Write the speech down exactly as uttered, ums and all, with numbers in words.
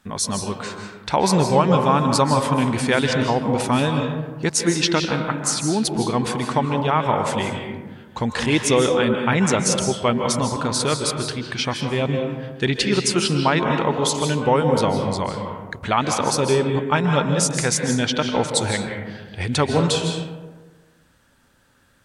In Osnabrück. Tausende Bäume waren im Sommer von den gefährlichen Raupen befallen. Jetzt will die Stadt ein Aktionsprogramm für die kommenden Jahre auflegen. Konkret soll ein Einsatztrupp beim Osnabrücker Servicebetrieb geschaffen werden, der die Tiere zwischen Mai und August von den Bäumen saugen soll. Geplant ist außerdem, hundert Nistkästen in der Stadt aufzuhängen. Der Hintergrund: